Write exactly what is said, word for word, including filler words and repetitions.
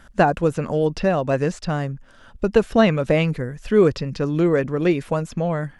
That was an old tale by this time, but the flame of anger threw it into lurid relief once more.